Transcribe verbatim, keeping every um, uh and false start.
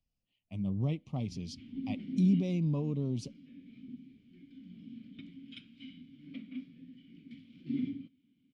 and the right prices at eBay Motors.